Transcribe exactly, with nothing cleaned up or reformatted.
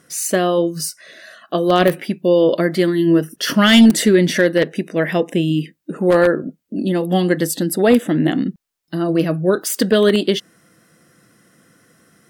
selves. A lot of people are dealing with trying to ensure that people are healthy who are, you know, longer distance away from them. Uh, we have work stability issues.